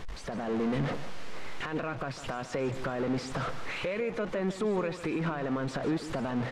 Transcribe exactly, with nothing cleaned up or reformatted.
ystävällinen. Hän rakastaa seikkailemista, eritoten suuresti ihailemansa ystävän